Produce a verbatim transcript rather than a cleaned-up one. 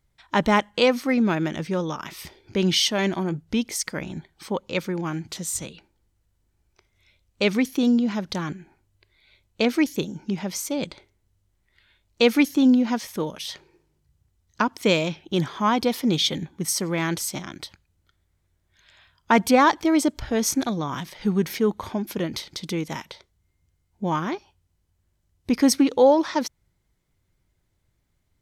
about every moment of your life being shown on a big screen for everyone to see. Everything you have done, everything you have said, everything you have thought, up there in high definition with surround sound. I doubt there is a person alive who would feel confident to do that. Why? Because we all have